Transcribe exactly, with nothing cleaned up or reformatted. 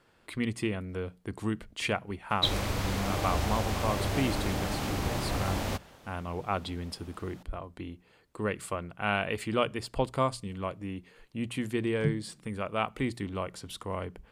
community and the, the group chat we have about Marvel cards, please do message me on Instagram and I will add you into the group. That would be great fun. Uh, if you like this podcast and you like the YouTube videos, things like that, please do like, subscribe,